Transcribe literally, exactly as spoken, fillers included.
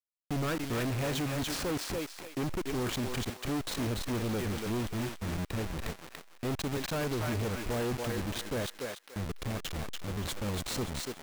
Tonight, Glenn Hazard has safe in proportion to the truths he has given of his wisdom and integrity, and to the title he had acquired to the respect and the attachment of his fellow citizens.